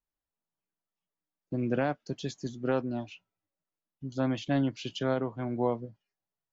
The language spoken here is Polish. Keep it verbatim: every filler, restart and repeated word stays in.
"Ten drab to czysty zbrodniarz!“ W zamyśleniu przyczyła ruchem głowy."